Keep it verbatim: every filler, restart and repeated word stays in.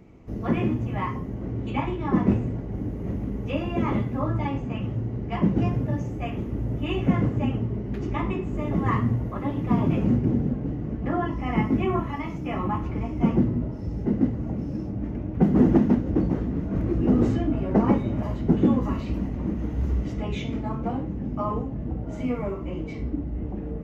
お出口は左側です。 ジェイアール 東西線、学研都市線、京阪線、地下鉄線はお乗り換えです。ドアから手を離してお待ちください。 We will soon be arriving at Kyobashi. Station number zero zero eight.